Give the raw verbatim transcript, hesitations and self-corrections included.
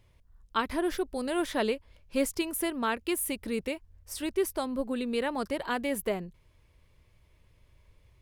আঠারোশো পনেরো সালে হেস্টিংসের মার্কিস সিক্রিতে স্মৃতিস্তম্ভগুলি মেরামতের আদেশ দেন।